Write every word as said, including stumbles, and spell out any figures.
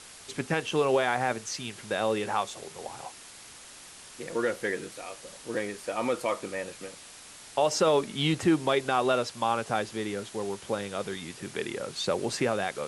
potential in a way I haven't seen from the Elliott household in a while. Yeah, we're going to figure this out, though. We're going to get. I'm going to talk to management. Also, YouTube might not let us monetize videos where we're playing other YouTube videos, so we'll see how that goes.